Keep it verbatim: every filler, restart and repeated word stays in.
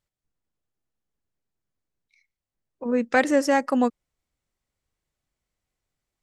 Uy, parce, o sea, como